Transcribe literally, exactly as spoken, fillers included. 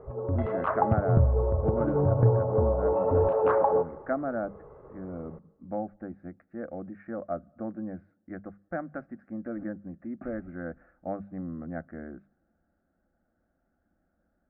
Kamarát hovoril napríklad kamarát bol v tej sekte, odišiel a dodnes je to fantasticky inteligentný týpek, že on s ním nejaké